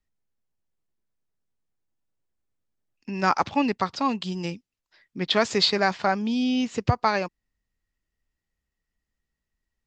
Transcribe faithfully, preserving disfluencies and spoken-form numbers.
Non, après, on est parti en Guinée. Mais tu vois, c'est chez la famille, c'est pas pareil.